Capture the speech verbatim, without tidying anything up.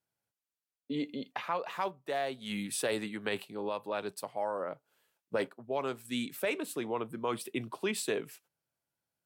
how how dare you say that you're making a love letter to horror? Like one of the, famously one of the most inclusive